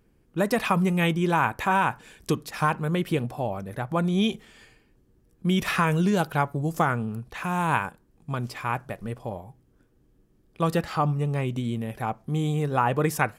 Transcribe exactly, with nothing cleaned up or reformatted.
และจะทำยังไงดีล่ะถ้าจุดชาร์จมันไม่เพียงพอนะครับวันนี้มีทางเลือกครับคุณผู้ฟังถ้ามันชาร์จแบตไม่พอเราจะทำยังไงดีนะครับมีหลายบริษัท